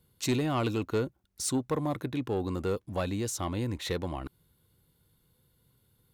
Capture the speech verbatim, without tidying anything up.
ചില ആളുകൾക്ക് സൂപ്പർമാർക്കറ്റിൽ പോകുന്നത് വലിയ സമയ നിക്ഷേപമാണ്.